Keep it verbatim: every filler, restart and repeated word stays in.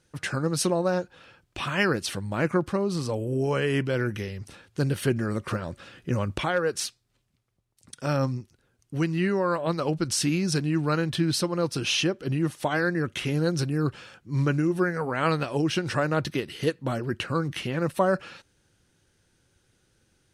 of tournaments and all that, Pirates from Microprose is a way better game than Defender of the Crown. You know, in Pirates, um, when you are on the open seas and you run into someone else's ship and you're firing your cannons and you're maneuvering around in the ocean trying not to get hit by return cannon fire,